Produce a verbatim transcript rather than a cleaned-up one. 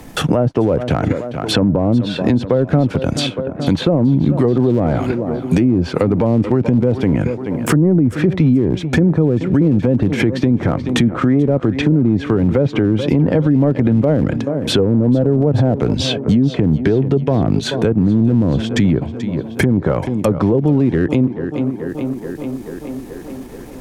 last a lifetime. Some bonds inspire confidence, and some you grow to rely on. These are the bonds worth investing in. For nearly fifty years, PIMCO has reinvented fixed income to create opportunities for investors in every market environment. So no matter what happens, you can build the bonds that mean the most to you. PIMCO, a global leader in